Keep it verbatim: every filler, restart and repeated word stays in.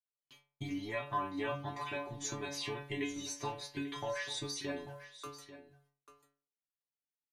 Il y a un lien entre la consommation et l'existence de tranches sociales.